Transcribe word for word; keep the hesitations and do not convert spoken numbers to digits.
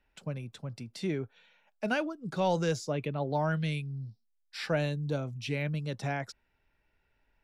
twenty twenty-two. And I wouldn't call this like an alarming trend of jamming attacks.